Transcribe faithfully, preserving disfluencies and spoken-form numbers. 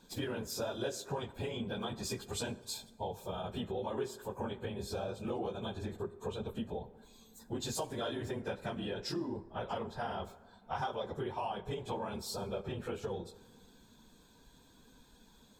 experience uh, less chronic pain than ninety-six percent of uh, people. My risk for chronic pain is uh, lower than ninety-six percent of people, which is something I do think that can be uh, true. I, I don't have, I have like a pretty high pain tolerance and a pain threshold.